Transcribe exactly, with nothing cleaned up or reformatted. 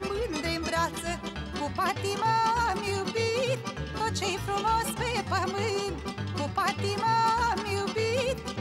Mândă-i în brață, cu patima am iubit tot ce-i frumos pe pământ. Cu patima am iubit